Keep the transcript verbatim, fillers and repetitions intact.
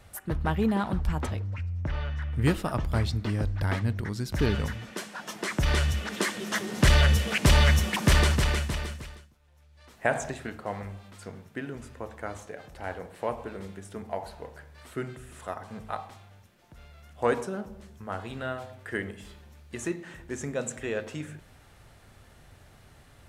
mit Marina und Patrick. Wir verabreichen dir deine Dosis Bildung. Herzlich willkommen zum Bildungspodcast der Abteilung Fortbildung im Bistum Augsburg. Fünf Fragen an. Heute Marina König. Ihr seht, wir sind ganz kreativ.